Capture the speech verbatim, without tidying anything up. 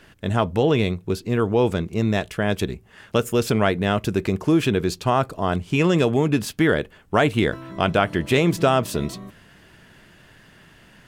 and how bullying was interwoven in that tragedy. Let's listen right now to the conclusion of his talk on healing a wounded spirit right here on Doctor James Dobson's